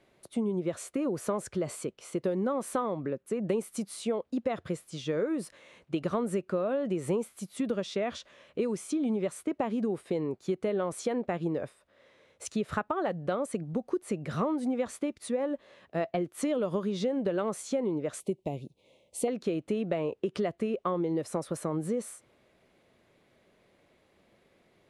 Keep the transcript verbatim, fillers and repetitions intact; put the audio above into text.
C'est une université au sens classique. C'est un ensemble d'institutions hyper prestigieuses, des grandes écoles, des instituts de recherche et aussi l'Université Paris-Dauphine, qui était l'ancienne Paris-Neuf. Ce qui est frappant là-dedans, c'est que beaucoup de ces grandes universités actuelles, euh, elles tirent leur origine de l'ancienne Université de Paris, celle qui a été ben, éclatée en mille neuf cent soixante-dix.